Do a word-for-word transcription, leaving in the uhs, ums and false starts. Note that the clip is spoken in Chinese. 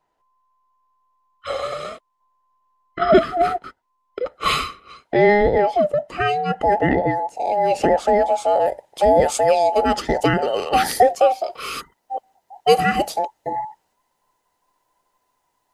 嗯，然后他应该不会把我忘记，因为小时候就是就我是唯一跟他吵架的人，就是因为他还挺